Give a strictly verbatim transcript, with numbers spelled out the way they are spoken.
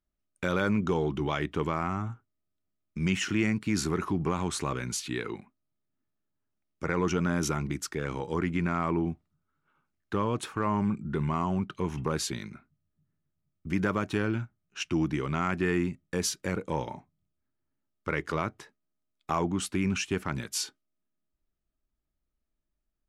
Ellen Goldwhiteová, Myšlienky z vrchu blahoslavenstiev. Preložené z anglického originálu Thoughts from the Mount of Blessing. Vydavateľ Štúdio Nádej es er ó. Preklad Augustín Štefanec.